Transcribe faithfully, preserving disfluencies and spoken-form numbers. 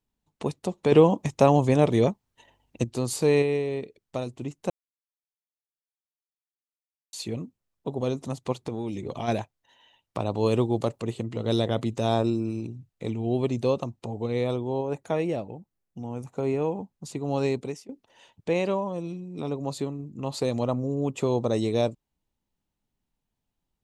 puestos, pero estábamos bien arriba. Entonces, para el turista, opción, ocupar el transporte público. Ahora, para poder ocupar, por ejemplo, acá en la capital, el Uber y todo, tampoco es algo descabellado. No es descabellado, así como de precio, pero el- la locomoción no se demora mucho para llegar